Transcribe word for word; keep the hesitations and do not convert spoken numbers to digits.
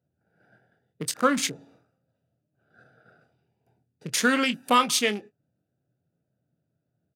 It's crucial. To truly function